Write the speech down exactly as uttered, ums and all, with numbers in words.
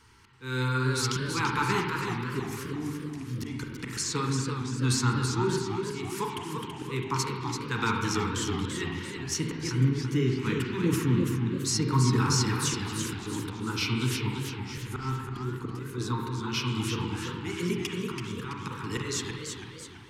Euh, ce qui pourrait apparaître au fond, dès que personne ne s'impose, est fort, et parce que d'abord disons le solitaire, c'est-à-dire limité, au fond, ces candidats scientifiques faisant un champ différent, côté faisant un champ différent, mais les candidats parlaient sur